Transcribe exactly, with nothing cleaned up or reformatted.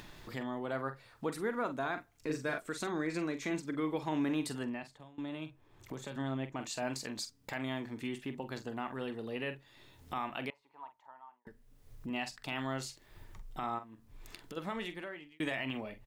camera or whatever. What's weird about that is that for some reason they changed the Google Home Mini to the Nest Home Mini, which doesn't really make much sense, and it's kind of going to confuse people because they're not really related. Um, I guess you can like turn on your Nest cameras, um, but the problem is you could already do that anyway.